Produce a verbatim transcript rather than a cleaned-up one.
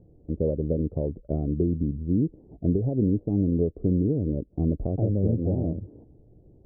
at a venue called um, Baby G, and they have a new song, and we're premiering it on the podcast Amazing. right now.